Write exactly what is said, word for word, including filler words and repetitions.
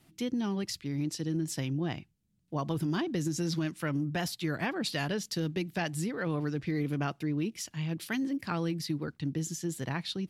didn't all experience it in the same way. While both of my businesses went from best year ever status to a big fat zero over the period of about three weeks, I had friends and colleagues who worked in businesses that actually